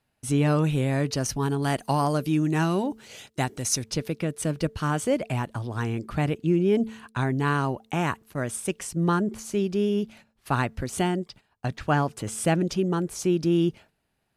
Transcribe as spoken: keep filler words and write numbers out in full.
Zio here. Just want to let all of you know that the certificates of deposit at Alliant Credit Union are now at, for a six-month C D, five percent, a twelve to seventeen-month C D,